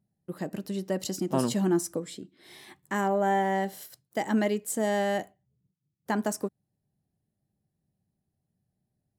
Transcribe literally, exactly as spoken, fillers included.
jednoduché, protože to je přesně to, ano. z čeho nás zkouší. Ale v té Americe tam ta zkouška